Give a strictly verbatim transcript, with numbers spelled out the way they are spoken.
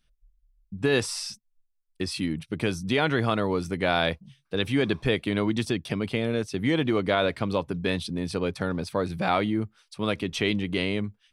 this is huge because DeAndre Hunter was the guy that if you had to pick, you know, we just did Kimba candidates. If you had to do a guy that comes off the bench in the N C double A tournament as far as value, someone that could change a game,